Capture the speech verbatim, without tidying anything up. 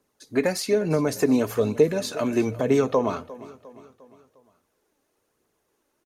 Grècia només tenia fronteres amb l'Imperi Otomà.